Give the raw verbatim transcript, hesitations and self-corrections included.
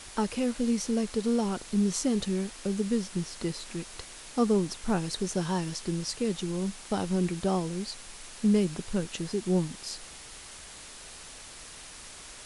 I carefully selected a lot in the center of the business district. Although its price was the highest in the schedule, five hundred dollars, made the purchase at once.